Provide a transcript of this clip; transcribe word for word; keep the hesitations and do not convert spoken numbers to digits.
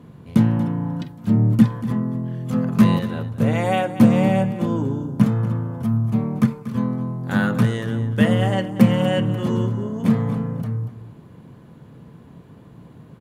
I'm in a bad, bad mood. I'm in a bad, bad mood.